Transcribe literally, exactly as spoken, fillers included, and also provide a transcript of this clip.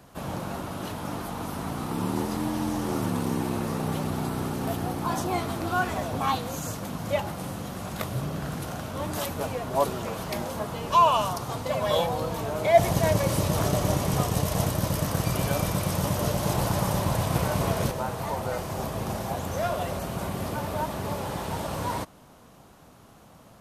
Nice. Yeah. Oh, every time I see one.